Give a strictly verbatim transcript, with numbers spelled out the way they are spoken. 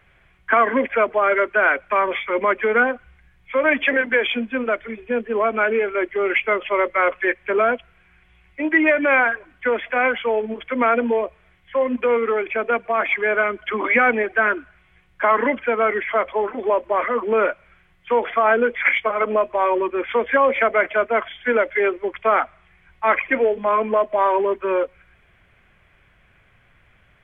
korrupsiya barədə danışdığıma görə, sonra iki min beşinci ildə Prezident İlham Əliyevlə görüşdən sonra bərpa etdilər. İndi yenə göstəriş olmuşdu mənim o son dövr ölkədə baş verən, tüğyan edən korrupsiya və rüşvətxorluqla bağlı çox sayılı çıxışlarımla bağlıdır. Sosial şəbəkədə, xüsusilə Facebookda aktiv olmağımla bağlıdır.